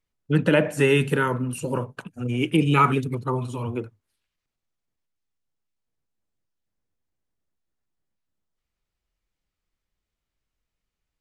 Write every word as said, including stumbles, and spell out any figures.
طب انت لعبت زي ايه كده من صغرك؟ يعني ايه اللعب اللي انت كنت بتلعبها من صغرك كده؟